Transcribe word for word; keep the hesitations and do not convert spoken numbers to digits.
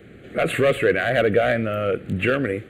That's frustrating. I had a guy in uh, Germany